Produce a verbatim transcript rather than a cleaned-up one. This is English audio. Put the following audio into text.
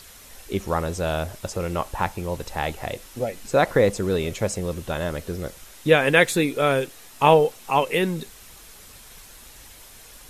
if runners are, are sort of not packing all the tag hate. Right. So that creates a really interesting little dynamic, doesn't it? Yeah, and actually, uh, I'll I'll end